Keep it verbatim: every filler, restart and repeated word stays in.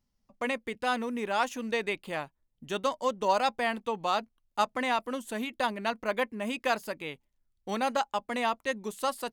ਆਪਣੇ ਪਿਤਾ ਨੂੰ ਨਿਰਾਸ਼ ਹੁੰਦੇ ਦੇਖਿਆ ਜਦੋਂ ਉਹ ਦੌਰਾ ਪੈਣ ਤੋਂ ਬਾਅਦ ਆਪਣੇ ਆਪ ਨੂੰ ਸਹੀ ਢੰਗ ਨਾਲ ਪ੍ਰਗਟ ਨਹੀਂ ਕਰ ਸਕੇ। ਉਨ੍ਹਾਂ ਦਾ ਆਪਣੇ ਆਪ 'ਤੇ ਗੁੱਸਾ ਸੱਚਮੁੱਚ ਘਿਣਾਉਣਾ ਸੀ।